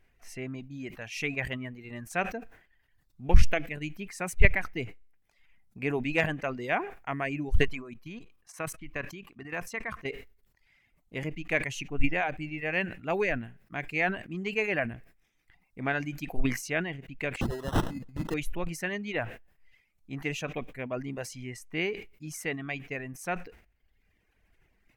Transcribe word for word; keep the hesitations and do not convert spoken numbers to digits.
C M bi eta seigarrenean direnen zat, bostak erditik zazpiak arte. Gero bigarren taldea, ama hiru urtetik goiti, zazpietatik bederatziak arte. Errepikak hasiko dira apirilaren lauean, makean mindega gelan. Emanalditik urbiltzean, errepikak duko iztuak izanen dira. Interesatuak baldin bazi ezte, izen emaitearen zat